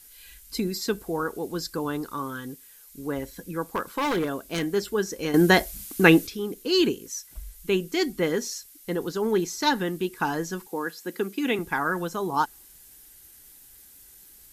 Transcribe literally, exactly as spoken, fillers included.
to support what was going on with your portfolio. And this was in the nineteen eighties. They did this, and it was only seven because, of course, the computing power was a lot